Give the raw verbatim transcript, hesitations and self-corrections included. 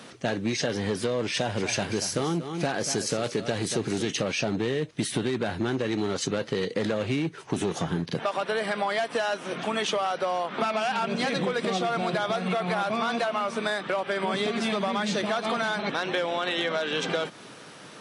در بیش از هزار شهر و شهرستان رأس ساعت ده صبح روز چهارشنبه بیست و دوم بهمن در این مناسبت الهی حضور خواهند داشت. به خاطر حمایت از خون شهدا و برای امنیت کل کشورمون دعوت می‌کنم که حتما در مراسم راهپیمایی بیست و دوم بهمن شرکت کنند. من به عنوان یک ورزشکار